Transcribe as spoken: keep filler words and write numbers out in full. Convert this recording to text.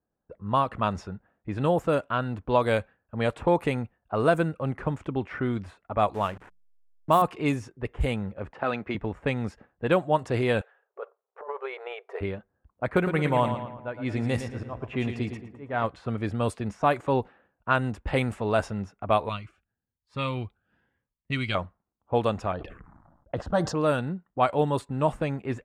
Mark Manson. He's an author and blogger, and we are talking eleven uncomfortable truths about life. Mark is the king of telling people things they don't want to hear, but probably need to hear. I couldn't bring him on without using this as an opportunity to dig out some of his most insightful and painful lessons about life. So, here we go. Hold on tight. Expect to learn why almost nothing is